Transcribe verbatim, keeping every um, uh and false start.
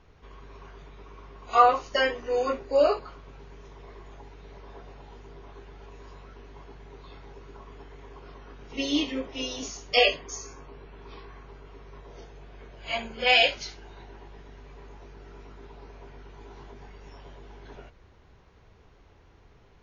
of the notebook be rupees X, and let